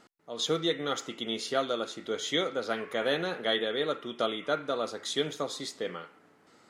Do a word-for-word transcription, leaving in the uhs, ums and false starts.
El seu diagnòstic inicial de la situació desencadena gairebé la totalitat de les accions del sistema.